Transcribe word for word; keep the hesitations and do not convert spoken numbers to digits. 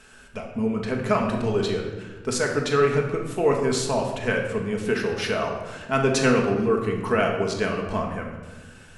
That moment had come to Politian. The secretary had put forth his soft head from the official shell, and the terrible lurking crab was down upon him.